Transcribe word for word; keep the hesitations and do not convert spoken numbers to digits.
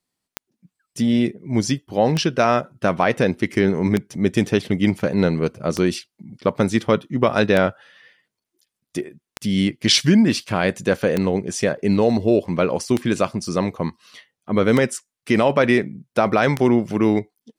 die Musikbranche da da weiterentwickeln und mit mit den Technologien verändern wird. Also ich glaube, man sieht heute überall der die, die Geschwindigkeit der Veränderung ist ja enorm hoch, weil auch so viele Sachen zusammenkommen. Aber wenn wir jetzt genau bei dir da bleiben, wo du wo du